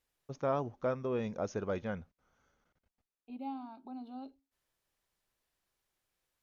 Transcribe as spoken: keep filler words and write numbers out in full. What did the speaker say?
Estabas buscando en Azerbaiyán. Era, bueno, yo